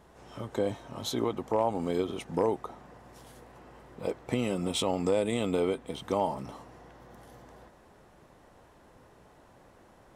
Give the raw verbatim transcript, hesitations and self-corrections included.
Okay, I see what the problem is. It's broke. That pin that's on that end of it is gone.